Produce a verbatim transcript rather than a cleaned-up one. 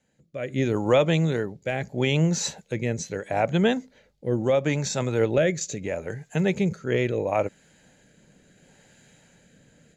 by either rubbing their back wings against their abdomen or rubbing some of their legs together, and they can create a lot of